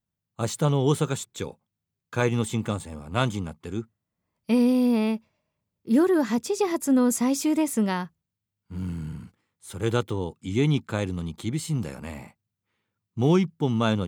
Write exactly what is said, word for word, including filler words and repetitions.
明日の大阪出張、帰りの新幹線は何時になってる？えー、夜はちじ発の最終ですが。うーん、それだと家に帰るのに厳しいんだよね。もう一本前の